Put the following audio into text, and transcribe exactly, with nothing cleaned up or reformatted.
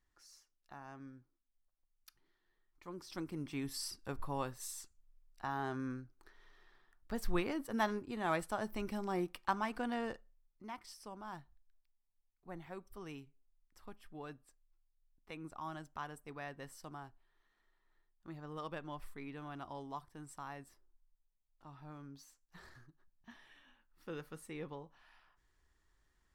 Um, Drunk's Drunken Juice, of course. Um, but it's weird. And then, you know, I started thinking, like, am I going to, next summer, when hopefully, touch wood, things aren't as bad as they were this summer, and we have a little bit more freedom, we're not all locked inside our homes for the foreseeable.